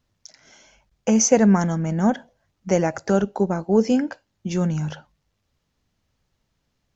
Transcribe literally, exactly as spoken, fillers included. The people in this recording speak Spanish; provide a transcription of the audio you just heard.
Es hermano menor del actor Cuba Gooding Junior